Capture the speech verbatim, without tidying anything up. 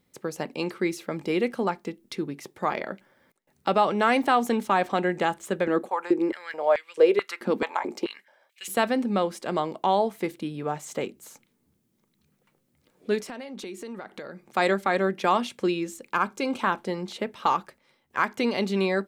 percent increase from data collected two weeks prior. About nine thousand five hundred deaths have been recorded in Illinois related to COVID nineteen, the seventh most among all fifty U S states. Lieutenant Jason Rector, Fighter Fighter Josh Please, Acting Captain Chip Hawk, Acting Engineer